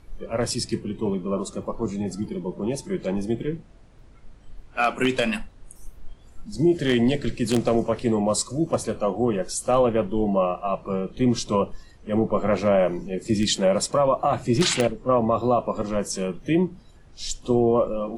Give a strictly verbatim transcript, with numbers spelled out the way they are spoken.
Російський політолог білоруського походження Дмитрий Балкунець. Привітання, Дмитрий. А, привітання. Дмитрий некалькі дзён таму пакінуў Маскву пасля таго, як стала вядома аб тым, што яму пагражае фізічная расправа. А фізічная расправа магла пагражаць тым, што